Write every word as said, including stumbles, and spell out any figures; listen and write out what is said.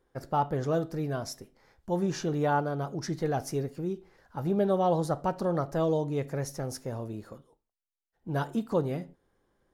Pápež Leo trinásty povýšil Jána na učiteľa cirkvi a vymenoval ho za patrona teológie kresťanského východu. Na ikone